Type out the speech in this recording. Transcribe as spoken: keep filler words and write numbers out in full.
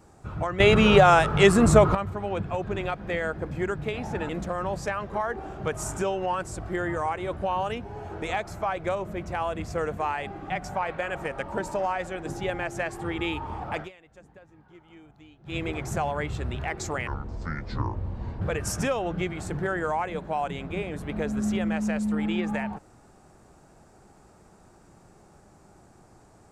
or maybe uh, isn't so comfortable with opening up their computer case and an internal sound card, but still wants superior audio quality, the X F I Go Fatality Certified X F I Benefit, the Crystallizer, the C M S S three D, again, it just doesn't give you the gaming acceleration, the X RAM feature. But it still will give you superior audio quality in games because the C M S S three D is that